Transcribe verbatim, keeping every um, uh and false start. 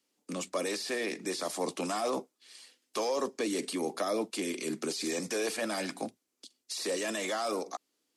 Nos parece desafortunado, torpe y equivocado que el presidente de FENALCO se haya negado a